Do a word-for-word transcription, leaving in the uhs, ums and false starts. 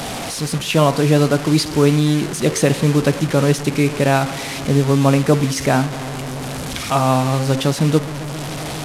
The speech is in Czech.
Vlastně jsem přišel na to, že je to takový spojení jak surfingu, tak té kanoistiky, která je mi od malinka blízká. A začal jsem to